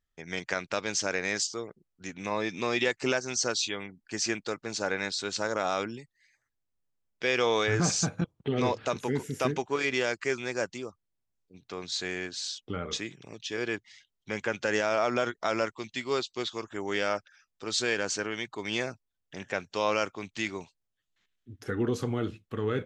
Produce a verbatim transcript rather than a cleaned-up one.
Eh, Me encanta pensar en esto. Di- No, no diría que la sensación que siento al pensar en esto es agradable, pero es, no, Claro, sí, tampoco, sí, sí, tampoco diría que es negativa. Entonces, claro. sí, no, chévere. Me encantaría hablar, hablar contigo después, Jorge. Voy a proceder a hacerme mi comida. Me encantó hablar contigo. Seguro, Samuel. Provecho.